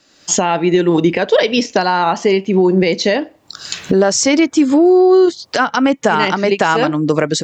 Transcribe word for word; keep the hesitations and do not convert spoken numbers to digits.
videoludica. Tu l'hai vista la serie tivù invece? La serie tivù a, a metà, a metà, ma non dovrebbe